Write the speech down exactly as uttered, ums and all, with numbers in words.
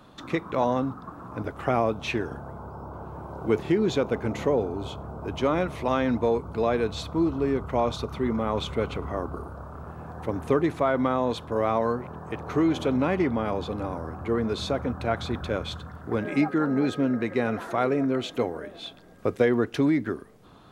kicked on and the crowd cheered. With Hughes at the controls, the giant flying boat glided smoothly across the three-mile stretch of harbor. From thirty-five miles per hour, it cruised to ninety miles an hour during the second taxi test, when eager newsmen began filing their stories. But they were too eager.